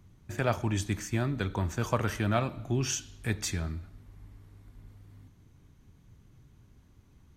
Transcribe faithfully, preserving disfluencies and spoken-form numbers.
Pertenece a la jurisdicción del concejo regional Gush Etzion.